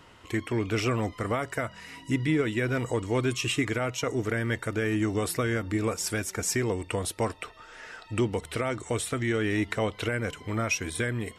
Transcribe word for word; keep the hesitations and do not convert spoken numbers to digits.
titulu državnog prvaka i bio jedan od vodećih igrača u vreme kada je Jugoslavija bila svetska sila u tom sportu. Dubok trag ostavio je i kao trener u našoj zemlji,